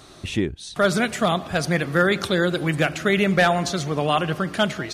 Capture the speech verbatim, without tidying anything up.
issues. President Trump has made it very clear that we've got trade imbalances with a lot of different countries.